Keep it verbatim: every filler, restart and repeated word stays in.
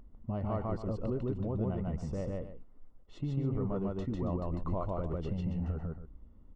My heart was uplifted more than I can say. She knew her mother too well to be caught by the change in her.